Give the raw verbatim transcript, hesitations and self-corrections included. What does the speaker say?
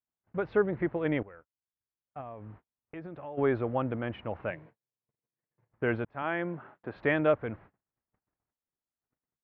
but serving people anywhere um, isn't always a one-dimensional thing. There's a time to stand up and